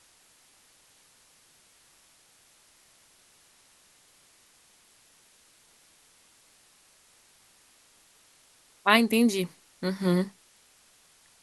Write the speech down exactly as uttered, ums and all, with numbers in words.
Ah, entendi. Uhum.